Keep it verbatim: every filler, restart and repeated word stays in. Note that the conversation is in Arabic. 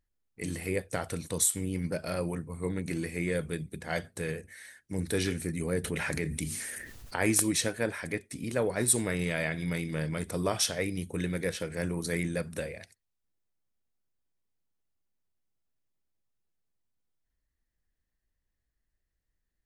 اللي هي بتاعت التصميم بقى، والبرامج اللي هي بت- بتاعت مونتاج الفيديوهات والحاجات دي. عايزه يشغل حاجات تقيلة، وعايزه ما ي- يعني ما ي- ما يطلعش عيني كل ما اجي اشغله زي اللاب ده يعني.